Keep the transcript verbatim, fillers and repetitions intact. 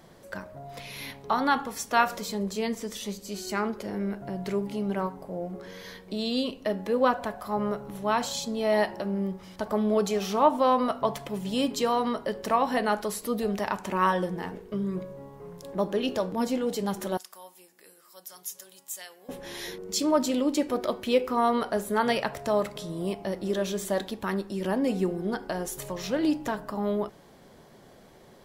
Ona powstała w tysiąc dziewięćset sześćdziesiątym drugim roku i była taką właśnie taką młodzieżową odpowiedzią trochę na to studium teatralne, bo byli to młodzi ludzie, nastolatkowie chodzący do liceów. Ci młodzi ludzie pod opieką znanej aktorki i reżyserki pani Ireny Jun stworzyli taką